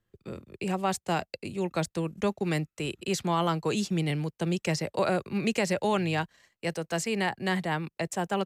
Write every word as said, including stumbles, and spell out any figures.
ihan vasta julkaistu dokumentti Ismo Alanko Ihminen, mutta mikä se, mikä se on. Ja, ja tota, siinä nähdään, että sä oot